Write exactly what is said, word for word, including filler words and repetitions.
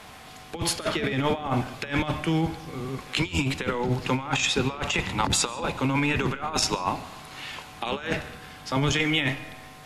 v podstatě věnován tématu knihy, kterou Tomáš Sedláček napsal, Ekonomie dobrá a zlá, ale samozřejmě